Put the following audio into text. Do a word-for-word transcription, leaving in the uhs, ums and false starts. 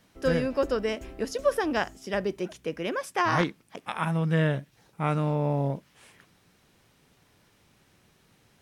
ということで、ね、吉保さんが調べてきてくれました。はい、はい、あのねあの